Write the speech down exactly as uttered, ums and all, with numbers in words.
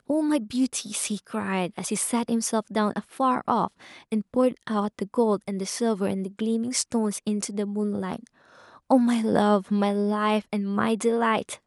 "Oh, my beauties," he cried, as he sat himself down afar off, and poured out the gold and the silver and the gleaming stones into the moonlight. "Oh, my love, my life, and my delight!"